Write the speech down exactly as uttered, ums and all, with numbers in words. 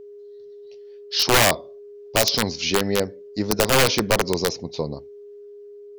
Szła, patrząc w ziemię, i wydawała się bardzo zasmucona.